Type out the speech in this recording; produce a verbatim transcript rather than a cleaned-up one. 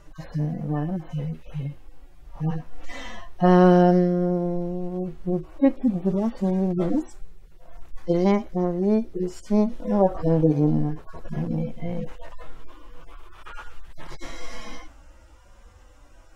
Voilà, okay. Voilà. Euh, donc, petite boulance, mini boulance. J'ai envie aussi, on va prendre des lignes.